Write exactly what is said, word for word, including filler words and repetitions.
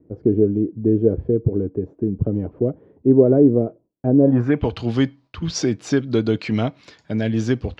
parce que je l'ai déjà fait pour le tester une première fois. Et voilà, il va analyser pour trouver tous ces types de documents, analyser pour